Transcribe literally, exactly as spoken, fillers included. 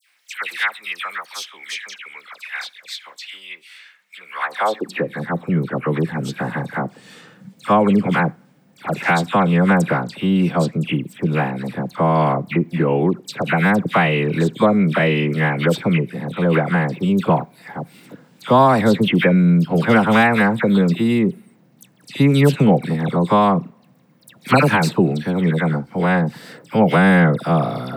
สวัสดีครับยินดีต้อนรับเข้าสู่ Mission to the Moon Podcast ตอนที่หนึ่งร้อยเก้าสิบเจ็ดนะครับคุณอยู่กับโรบิน หาญอุตสาหะครับก็วันนี้ผมอัดพอดแคสต์ตอนนี้มาจากที่เฮลซิงกิฟินแลนด์นะครับก็เดี๋ยวสัปดาห์หน้าจะไปลิสบอนไปงานเว็บซัมมิตนะครับก็เลยแวะมาที่นี่ก่อนครับก็เฮลซิงกิเป็นผมเคยมาครั้งแรกนะเป็นเมืองที่ที่เงียบสงบนะครับแล้วก็มาตรฐานสูงใช่ไหมครับมีแล้วกันนะเพราะว่าต้องบอกว่าเอ่อ